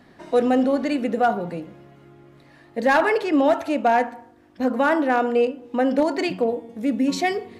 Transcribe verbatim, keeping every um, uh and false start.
और मंदोदरी विधवा हो गई। रावण की मौत के बाद भगवान राम ने मंदोदरी को विभीषण